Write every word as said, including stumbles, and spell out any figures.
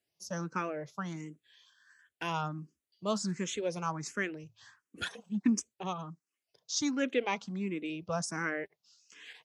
necessarily call her a friend, um, mostly because she wasn't always friendly. But, uh, she lived in my community, bless her heart.